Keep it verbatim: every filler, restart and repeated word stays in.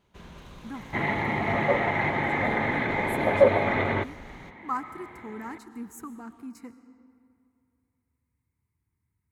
માત્ર થોડા જ દિવસો બાકી છે.